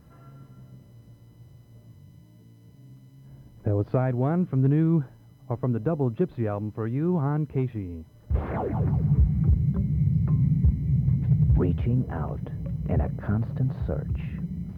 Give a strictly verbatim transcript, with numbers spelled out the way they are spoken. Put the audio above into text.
That was side one from the new, or from the double Gypsy album for you on Casey. Reaching out in a constant search